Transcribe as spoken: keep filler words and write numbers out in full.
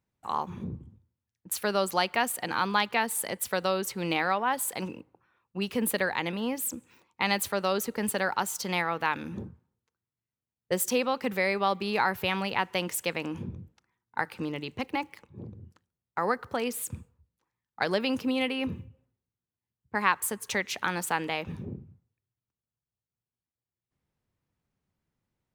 All. It's for those like us and unlike us. It's for those who narrow us and we consider enemies, and it's for those who consider us to narrow them. This table could very well be our family at Thanksgiving, our community picnic, our workplace, our living community. Perhaps it's church on a Sunday.